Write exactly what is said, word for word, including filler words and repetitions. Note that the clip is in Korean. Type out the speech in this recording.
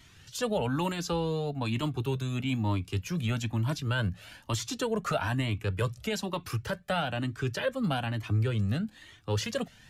실질적으로 언론에서 뭐 이런 보도들이 뭐 이렇게 쭉 이어지곤 하지만 어 실질적으로 그 안에 그러니까 몇 개소가 불탔다라는 그 짧은 말 안에 담겨 있는 어 실제로